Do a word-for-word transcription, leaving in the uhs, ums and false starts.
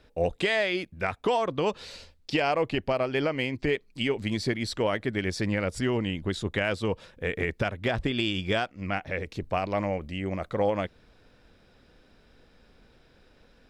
Ok, d'accordo? Chiaro che parallelamente io vi inserisco anche delle segnalazioni, in questo caso eh, eh, targate Lega, ma eh, che parlano di una cronaca